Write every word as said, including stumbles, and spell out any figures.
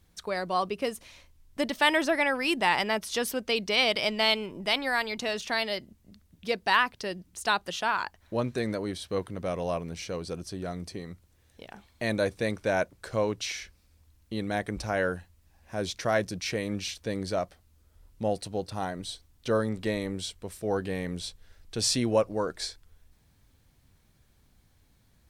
square ball because the defenders are going to read that, and that's just what they did. And then, then you're on your toes trying to get back to stop the shot. One thing that we've spoken about a lot on the show is that it's a young team. Yeah. And I think that Coach Ian McIntyre has tried to change things up multiple times during games, before games, to see what works.